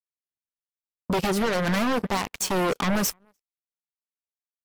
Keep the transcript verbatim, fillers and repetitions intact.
Because really, when I look back to almost